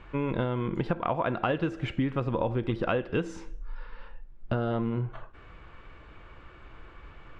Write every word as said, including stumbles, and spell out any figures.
Ähm, ich habe auch ein altes gespielt, was aber auch wirklich alt ist. Ähm,